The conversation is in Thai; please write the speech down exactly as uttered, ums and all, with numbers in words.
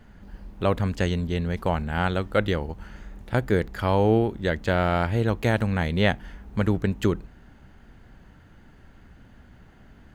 เราทำใจเย็นๆไว้ก่อนนะแล้วก็เดี๋ยวถ้าเกิดเขาอยากจะให้เราแก้ตรงไหนเนี่ยมาดูเป็นจุด